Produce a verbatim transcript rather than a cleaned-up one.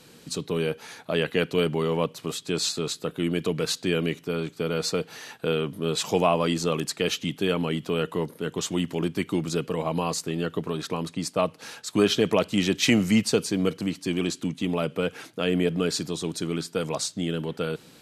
co to je a jaké to je bojovat prostě s, s takovými to bestiemi, které, které se e, schovávají za lidské štíty a mají to jako, jako svoji politiku, protože pro Hamas, stejně jako pro islámský stát, skutečně platí, že čím více mrtvých civilistů, tím lépe a jim jedno, jestli to jsou civilisté vlastní nebo té